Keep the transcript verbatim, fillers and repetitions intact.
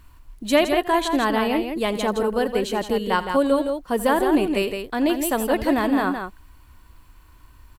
जयप्रकाश नारायण यांच्याबरोबर देशातील लाखो लोक, हजारो नेते, अनेक संघटनांना